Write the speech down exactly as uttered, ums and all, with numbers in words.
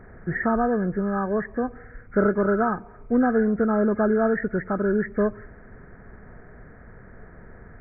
El sábado veintiuno de agosto, que recorrerá una veintena de localidades y que está previsto